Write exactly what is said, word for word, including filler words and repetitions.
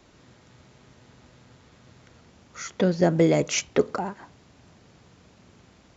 что за блядь штука